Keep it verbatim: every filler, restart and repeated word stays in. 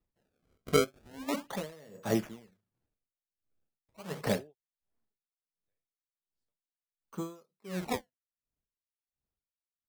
그 호텔 알지? 호텔. 그, 그